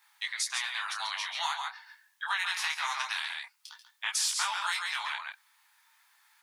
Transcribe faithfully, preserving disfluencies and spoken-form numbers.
You can stay in there as long as you want. You're ready to take on the day. And smell great doing it.